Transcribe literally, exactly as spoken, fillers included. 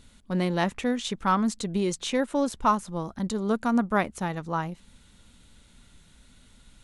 When they left her, she promised to be as cheerful as possible and to look on the bright side of life.